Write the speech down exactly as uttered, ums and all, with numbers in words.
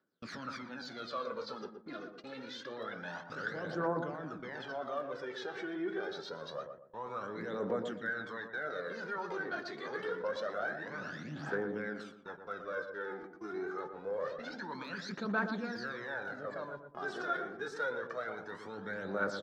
The phone a few minutes ago talking about some of the, you know, the candy store and that. The clubs are all gone, the bands are all gone, with the exception of you guys, it sounds like. Oh no, we got a bunch of bands right there that are... Yeah, they're all getting back together. Is that right? Yeah. Same bands that played last year, including a couple more. Did the Romantics come back again? Yeah, yeah, they're coming. This time, this time they're playing with their full band. Last